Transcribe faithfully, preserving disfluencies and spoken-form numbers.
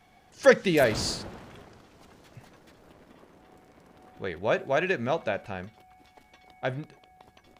Frick the ice. Wait, what? Why did it melt that time? I've...